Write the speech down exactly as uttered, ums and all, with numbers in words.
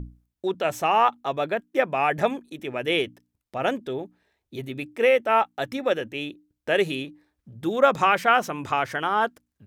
उत सा अवगत्य बाढम् इति वदेत्, परन्तु यदि विक्रेता अतिवदति तर्हि दूरभाषासम्भाषणात्